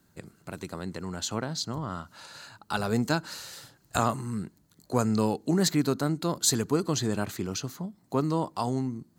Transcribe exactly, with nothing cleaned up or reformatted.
eh, prácticamente en unas horas, ¿no? a, a la venta. Um, cuando uno ha escrito tanto, ¿se le puede considerar filósofo? ¿Cuándo a un